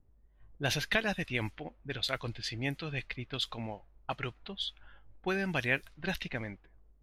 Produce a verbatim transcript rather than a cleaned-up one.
Las escalas de tiempo de los acontecimientos descritos como "abruptos" pueden variar drásticamente.